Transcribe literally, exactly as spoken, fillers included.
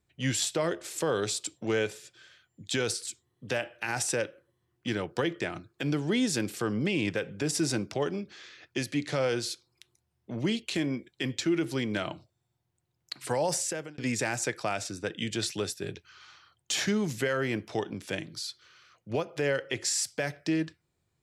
you start first with just that asset, you know, breakdown. And the reason for me that this is important is because we can intuitively know for all seven of these asset classes that you just listed, two very important things: what their expected